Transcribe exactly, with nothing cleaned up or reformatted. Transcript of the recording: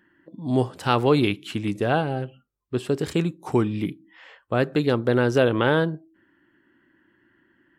محتوای کلیدر به صورت خیلی کلی باید بگم به نظر من